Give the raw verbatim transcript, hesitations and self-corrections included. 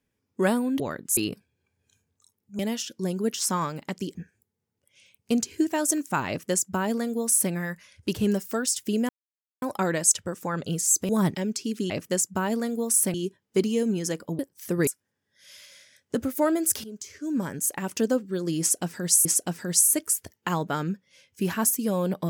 Round Awards. Spanish language song at the In two thousand five, this bilingual singer became the first female artist to perform a Spanish one M T V this bilingual singing video music award three. The performance came two months after the release of her of her sixth album, Fijación